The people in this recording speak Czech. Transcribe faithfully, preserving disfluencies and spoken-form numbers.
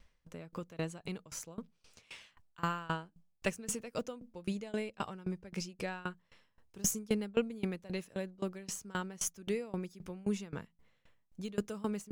to je jako Tereza in Oslo. A tak jsme si tak o tom povídali a ona mi pak říká, prosím tě, neblbni, my tady v Elite Bloggers máme studio, my ti pomůžeme. Jdi do toho, myslím,